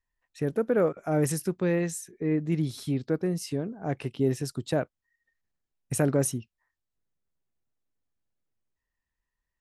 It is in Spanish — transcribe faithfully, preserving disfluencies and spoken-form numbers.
¿cierto? Pero a veces tú puedes eh, dirigir tu atención a qué quieres escuchar. Es algo así.